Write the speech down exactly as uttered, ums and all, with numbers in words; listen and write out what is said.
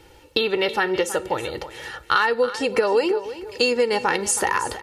even if I'm disappointed. I will keep going, even if I'm sad.